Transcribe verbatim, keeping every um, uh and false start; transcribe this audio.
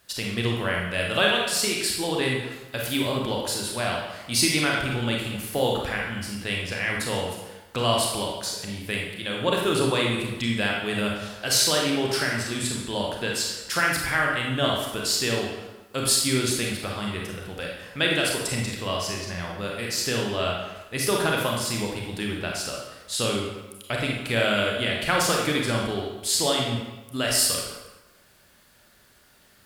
interesting middle ground there that I'd like to see explored in a few other blocks as well. You see the amount of people making fog patterns and things out of glass blocks, and you think, you know, what if there was a way we could do that with a, a slightly more translucent block that's transparent enough but still obscures things behind it a little bit. Maybe that's what tinted glass is now, but it's still uh, it's still kind of fun to see what people do with that stuff. So I think, uh, yeah, calcite, good example, slime, less so.